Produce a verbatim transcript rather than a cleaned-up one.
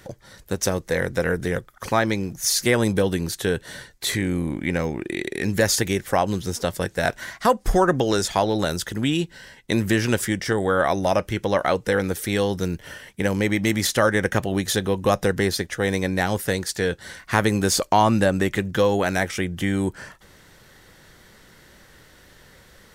that's out there that are they're climbing, scaling buildings to to you know investigate problems and stuff like that. How portable is HoloLens? Can we envision a future where a lot of people are out there in the field and you know maybe maybe started a couple of weeks ago, got their basic training, and now thanks to having this on them, they could go and actually do